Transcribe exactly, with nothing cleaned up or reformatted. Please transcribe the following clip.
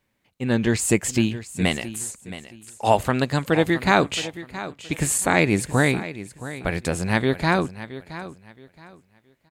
in under sixty minutes, all from the comfort of your couch. Because society is great, but it doesn't have your couch.